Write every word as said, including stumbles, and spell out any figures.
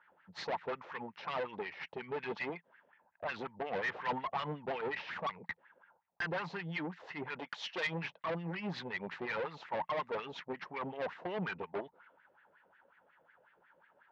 suffered from childish timidity, as a boy from unboyish shrunk, and as a youth he had exchanged unreasoning fears for others which were more formidable.